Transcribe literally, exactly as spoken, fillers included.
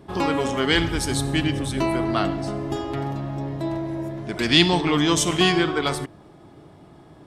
de los rebeldes espíritus infernales. Te pedimos, glorioso líder de las